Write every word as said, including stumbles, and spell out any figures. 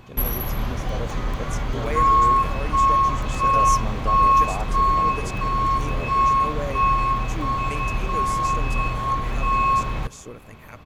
Genau so zumindest war das in den letzten Jahren so, dass man darauf wartet, sort of thing happen.